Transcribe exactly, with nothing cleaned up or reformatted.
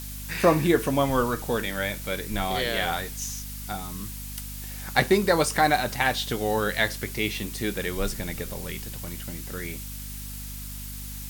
from here, from when we're recording, right? But no, yeah, yeah it's. Um, I think that was kind of attached to our expectation too that it was going to get delayed to twenty twenty-three.